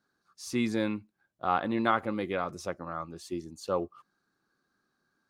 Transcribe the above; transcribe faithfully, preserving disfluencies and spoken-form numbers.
season, uh, and you're not going to make it out of the second round this season. So